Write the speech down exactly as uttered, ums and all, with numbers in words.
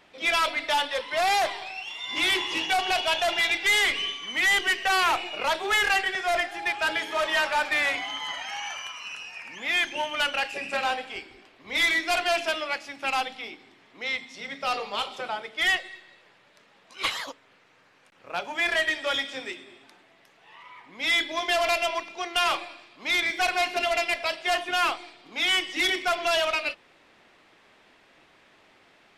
గిరా బిడ్డ అని చెప్పి ఈ చిన్నమ్ల గడ్డ మీదకి మీ బిడ్డ రఘువీర్ రెడ్డిని తోలించింది తల్లి సోనియా గాంధీ. మీ భూములను రక్షించడానికి, మీ రిజర్వేషన్లు రక్షించడానికి, మీ జీవితాలు మార్చడానికి రఘువీర్ రెడ్డిని తోలించింది. మీ భూమి ఎవడన్నా ముట్టుకున్నా, మీ రిజర్వేషన్ ఎవడన్నా టచ్ చేసినా, మీ జీవితంలో ఎవడన్నా